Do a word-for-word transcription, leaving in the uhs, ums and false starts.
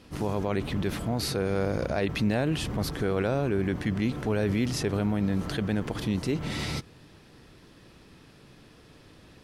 Pour avoir l'équipe de France euh, à Épinal, je pense que voilà, le, le public pour la ville, c'est vraiment une, une très bonne opportunité.